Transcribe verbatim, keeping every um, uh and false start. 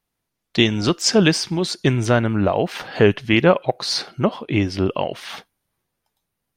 Den Sozialismus in seinem Lauf hält weder Ochs noch Esel auf.